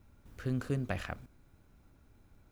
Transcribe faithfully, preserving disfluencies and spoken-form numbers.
เพิ่งขึ้นไปครับ